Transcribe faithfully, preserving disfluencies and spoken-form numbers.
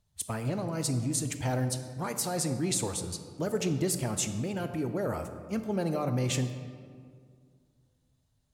By analyzing usage patterns, right-sizing resources, leveraging discounts you may not be aware of, implementing automation,